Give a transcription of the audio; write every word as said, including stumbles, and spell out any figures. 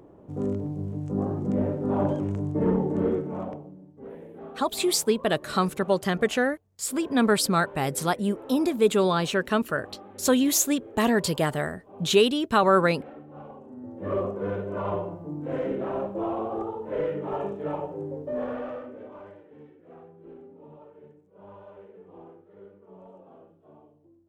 Helps you sleep at a comfortable temperature? Sleep Number smart beds let you individualize your comfort, so you sleep better together. J D Power Rank.